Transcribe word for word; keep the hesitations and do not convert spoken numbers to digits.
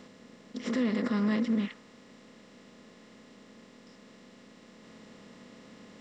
一人で考えてみる。